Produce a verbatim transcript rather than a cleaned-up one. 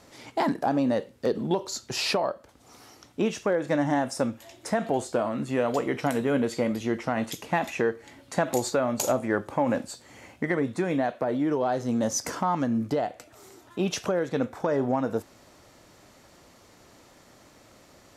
And, I mean, it, it looks sharp. Each player is going to have some temple stones. You know, what you're trying to do in this game is you're trying to capture temple stones of your opponents. You're going to be doing that by utilizing this common deck. Each player is going to play one of the